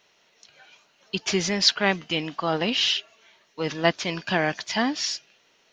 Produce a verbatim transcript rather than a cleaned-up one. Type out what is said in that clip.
It is inscribed in Gaulish with Latin characters.